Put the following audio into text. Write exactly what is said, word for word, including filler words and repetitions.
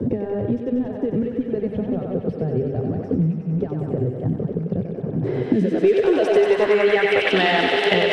Just den här stilen, men det tittar vi framförallt på Sverige och Danmark som ganska lika. Men sen har vi gjort andra studier där vi har jämfört med